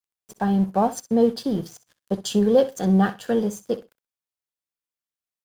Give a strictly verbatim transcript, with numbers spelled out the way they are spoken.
by embossed motifs for tulips and naturalistic